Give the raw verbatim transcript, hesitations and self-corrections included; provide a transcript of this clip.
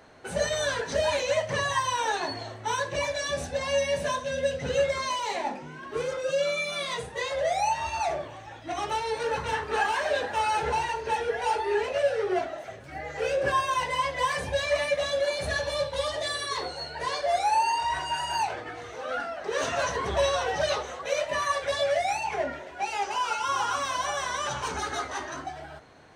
Two, three, you come. Okay, now spare something repeated. Release, then woo. Namahulog kayo. Parang kayo mag-renew. Ika, then now spare the release of the muna. Then woo. One, two, three. Ika, then woo.